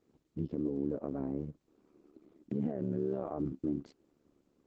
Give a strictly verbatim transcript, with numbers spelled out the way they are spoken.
ligesom Ole og Veje. Vi havde møder om, men